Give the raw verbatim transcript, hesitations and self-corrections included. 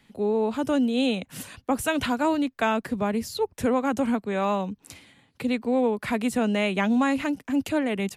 고 하더니 막상 다가오니까 그 말이 쏙 들어가더라고요. 그리고 가기 전에 양말 한, 한 켤레를